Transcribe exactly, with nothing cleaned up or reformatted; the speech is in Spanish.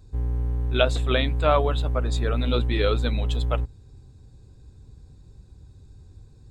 Las Flame Towers aparecieron en los videos de muchos participantes.